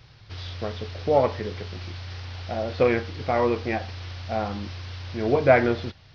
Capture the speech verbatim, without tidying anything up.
right? So qualitative differences. Uh, so if, if I were looking at, um, you know, what diagnosis